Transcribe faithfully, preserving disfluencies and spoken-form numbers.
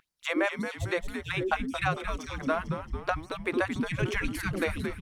ਜੇ ਮੈਂ ਵਿੱਚ ਦੇਖਣ ਲਈ ਅੱਧੀ ਰਾਤ ਨੂੰ ਜਾਗਦਾ ਤਾਂ ਮੇਰੇ ਪਿਤਾ ਜੀ ਮੈਨੂੰ ਝਿੜਕ ਸਕਦੇ।